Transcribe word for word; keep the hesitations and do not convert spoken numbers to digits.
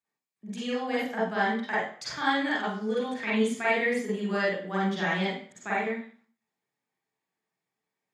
deal with a bunch, a ton of little tiny spiders than you would one giant spider?